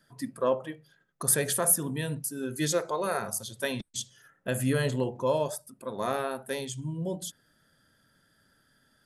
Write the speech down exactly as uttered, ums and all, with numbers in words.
ti próprio, consegues facilmente viajar para lá. Ou seja, tens aviões low cost para lá, tens montes